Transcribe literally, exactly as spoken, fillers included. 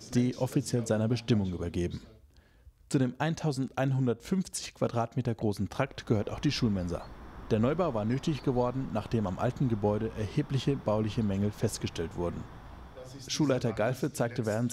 die offiziell seiner Bestimmung übergeben. Zu dem eintausendeinhundertfünfzig Quadratmeter großen Trakt gehört auch die Schulmensa. Der Neubau war nötig geworden, nachdem am alten Gebäude erhebliche bauliche Mängel festgestellt wurden. Schulleiter Galfe zeigte während